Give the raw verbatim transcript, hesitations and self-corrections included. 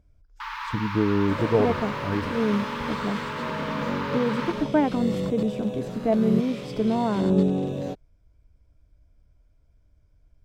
Celui de, de Bordeaux. D'accord. Ah, oui, oui, très clair. Et du coup, pourquoi la grande distribution? Qu'est-ce qui t'a mené justement à...